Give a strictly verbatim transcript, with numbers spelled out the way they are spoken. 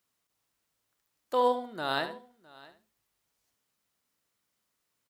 东南